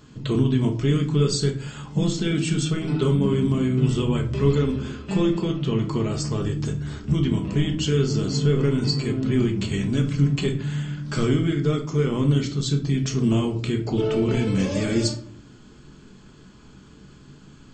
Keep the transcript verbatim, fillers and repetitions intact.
To nudimo priliku da se ostajući u svojim domovima i uz ovaj program koliko toliko rasladite. Nudimo priče za sve vremenske prilike i neprilike, kao i uvijek, dakle, one što se tiču nauke, kulture, medija i